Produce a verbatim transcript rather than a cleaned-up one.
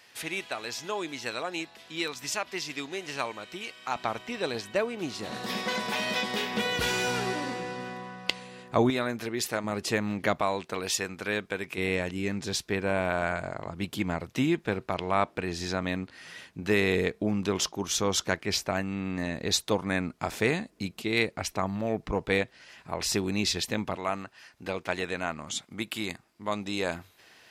Ferit a les nou i mitja de la nit i els dissabtes i diumenges al matí a partir de les deu i mitja. Avui a l'entrevista marxem cap al telecentre perquè allí ens espera la Vicky Martí per parlar precisament d'un dels cursos que aquest any es tornen a fer i que està molt proper al seu inici. Estem parlant del taller de nanos. Vicky, bon dia.